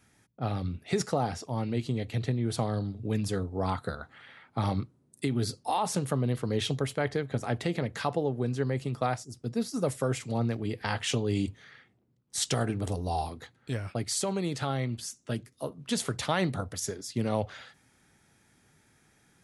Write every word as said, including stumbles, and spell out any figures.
um, his class on making a continuous arm Windsor rocker. Um, it was awesome from an informational perspective because I've taken a couple of Windsor making classes, but this is the first one that we actually started with a log. Yeah. Like so many times, like uh, just for time purposes, you know,